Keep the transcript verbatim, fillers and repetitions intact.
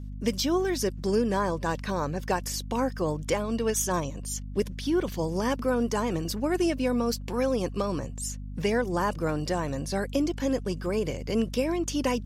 The jewelers at Blue Nile dot com have got sparkle down to a science with beautiful lab-grown diamonds worthy of your most brilliant moments. Their lab-grown diamonds are independently graded and guaranteed identical